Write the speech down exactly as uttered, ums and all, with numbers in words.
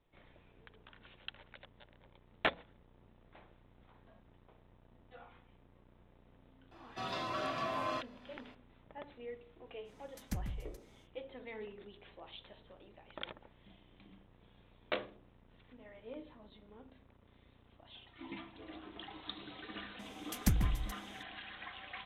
That's weird. Okay, I'll just flush it. It's a very weak flush, just to let you guys know. There it is. I'll zoom up. Flush.